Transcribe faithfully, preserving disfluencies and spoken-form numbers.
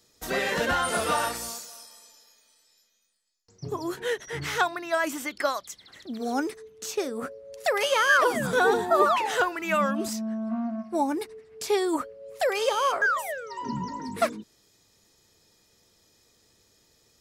With another box. Oh, how many eyes has it got? One, two, three eyes. Oh, how many arms? One, two, three arms.